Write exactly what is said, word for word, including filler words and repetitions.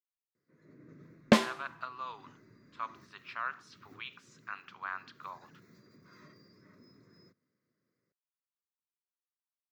Never Alone topped the charts for weeks and went gold.